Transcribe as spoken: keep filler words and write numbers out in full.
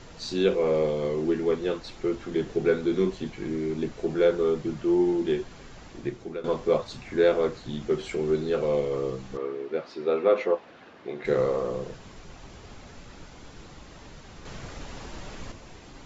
tire euh, ou éloigner un petit peu tous les problèmes de dos, qui, les problèmes de dos, les, les problèmes un peu articulaires qui peuvent survenir euh, euh, vers ces âges-là, tu vois. Donc, euh,